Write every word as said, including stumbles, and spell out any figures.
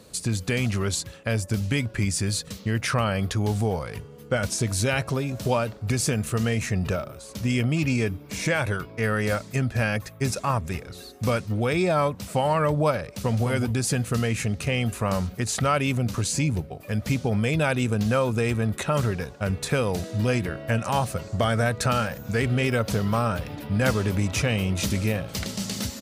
just as dangerous as the big pieces you're trying to avoid. That's exactly what disinformation does. The immediate shatter area impact is obvious, but way out far away from where the disinformation came from, it's not even perceivable, and people may not even know they've encountered it until later, and often by that time, they've made up their mind never to be changed again.